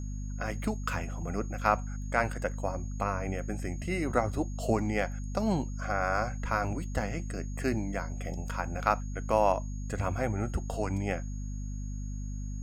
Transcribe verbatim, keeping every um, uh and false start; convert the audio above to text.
อายุขัยของมนุษย์นะครับการขจัดความตายเนี่ยเป็นสิ่งที่เราทุกคนเนี่ยต้องหาทางวิจัยให้เกิดขึ้นอย่างแข่งขันนะครับแล้วก็จะทำให้มนุษย์ทุกคนเนี่ย